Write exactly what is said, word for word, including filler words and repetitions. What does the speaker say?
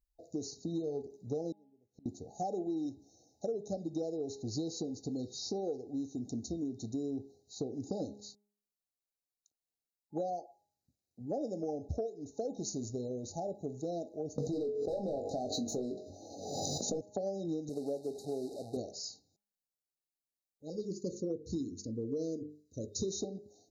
this field going into the future? How do we how do we come together as physicians to make sure that we can continue to do certain things? Well, one of the more important focuses there is how to prevent orthopedic bone marrow concentrate from falling into the regulatory abyss. I think it's the four P's. Number one, partition.